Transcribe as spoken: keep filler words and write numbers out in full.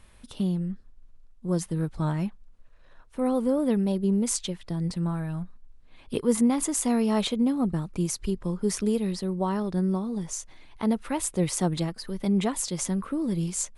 came, was the reply, for although there may be mischief done tomorrow, it was necessary I should know about these people whose leaders are wild and lawless, and oppress their subjects with injustice and cruelties.